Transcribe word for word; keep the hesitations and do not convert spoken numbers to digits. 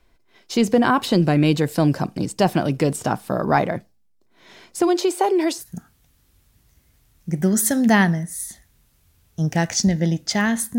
She's been optioned by major film companies. Definitely good stuff for a writer. So when she said in her... Kdo sem danes? In kakšne veličastne